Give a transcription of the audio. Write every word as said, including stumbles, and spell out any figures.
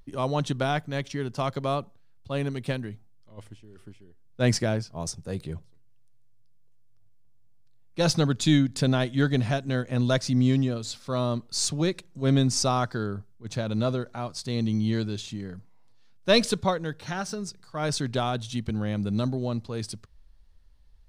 I want you back next year to talk about playing at McKendree. Oh, for sure, for sure. Thanks, guys. Awesome. Thank you. Guest number two tonight, Jürgen Hetner and Lexi Munoz from Swick Women's Soccer, which had another outstanding year this year. Thanks to partner Cassens Chrysler Dodge Jeep and Ram, the number one place to